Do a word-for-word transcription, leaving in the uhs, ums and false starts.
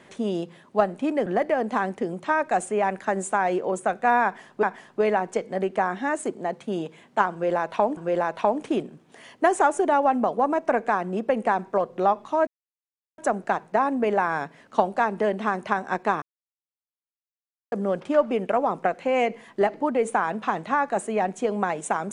วันที่หนึ่งและเดินทางถึงท่าอากาศยานคันไซโอซาก้าเวลา เจ็ดนาฬิกาห้าสิบนาทีตามเวลาท้องเวลาท้องถิ่นนางสาวสุดาวันบอกว่ามาตรการนี้เป็นการปลดล็อกข้อจำกัดด้านเวลาของการเดินทางทางอากาศจำนวนเที่ยวบินระหว่างประเทศและผู้โดยสารผ่านท่าอากาศยานเชียงใหม่สาม